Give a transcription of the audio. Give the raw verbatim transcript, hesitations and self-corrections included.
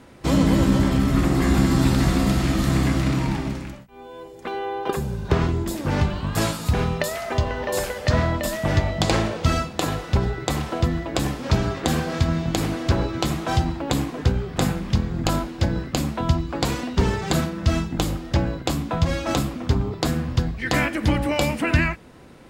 You got to put one for